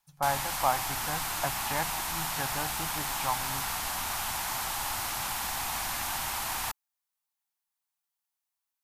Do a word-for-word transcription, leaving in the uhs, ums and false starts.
Spider particles attract each other super strongly.